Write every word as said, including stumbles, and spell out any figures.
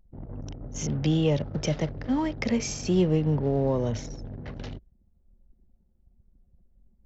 Сбер, у тебя такой красивый голос.